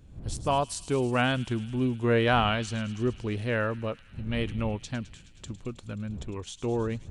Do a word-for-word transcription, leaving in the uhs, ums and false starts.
His thoughts still ran to blue-gray eyes and ripply hair, but he made no attempt to put them into her story.